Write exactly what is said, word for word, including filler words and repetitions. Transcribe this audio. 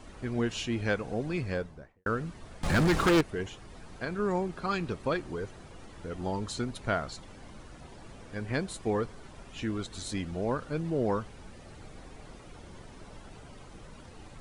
in which she had only had the heron and the crayfish and her own kind to fight with, had long since passed, and henceforth she was to see more and more